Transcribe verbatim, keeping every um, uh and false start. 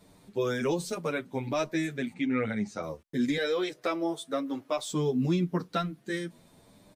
poderosa para el combate del crimen organizado. El día de hoy estamos dando un paso muy importante